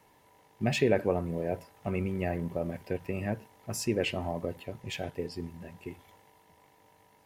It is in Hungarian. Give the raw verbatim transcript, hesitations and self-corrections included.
Mesélek valami olyat, ami mindnyájunkkal megtörténhet, azt szívesen hallgatja és átérzi mindenki.